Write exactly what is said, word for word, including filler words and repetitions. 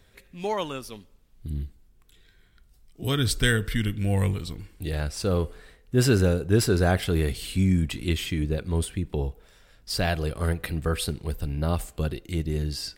moralism. Mm. What is therapeutic moralism? Yeah, so this is a this is actually a huge issue that most people sadly aren't conversant with enough, but it is